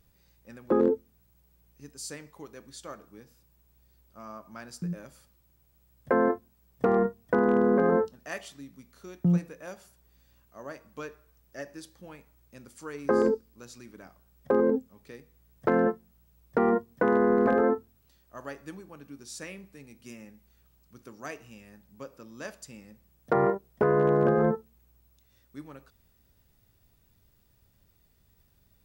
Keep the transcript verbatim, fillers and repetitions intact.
And then we hit the same chord that we started with, uh, minus the F. And actually, we could play the F, all right? But at this point in the phrase, let's leave it out, okay? All right, then we want to do the same thing again with the right hand, but the left hand, we want to